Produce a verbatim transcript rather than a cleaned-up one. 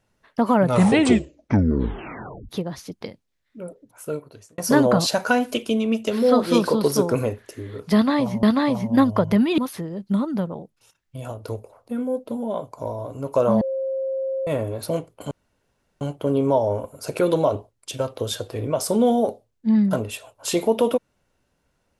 だからなるほど。デメリット気がしてて。うん、そういうことですね。その、なんか、社会的に見てもいいそうそうそうことずくそう。めっていう。じゃない、じゃあない、なんかデあ、メリットますなんだろいや、どこでもドアか。だかう。ら、ね、そん、本当にまあ、先ほどまあ、ちらっとおっしゃったように、まあ、その、うん。なんでしょう。仕事とか